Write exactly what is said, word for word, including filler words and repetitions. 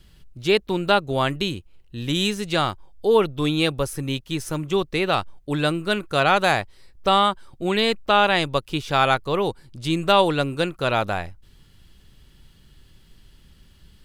जे तुं'दा गुआंढी लीज़ जां होर दूइयें बसनीकी समझौतें दा उल्लंघन करा दा ऐ, तां उ'नें धाराएं बक्खी शारा करो जिं'दा ओह् उल्लंघन करा दा ऐ।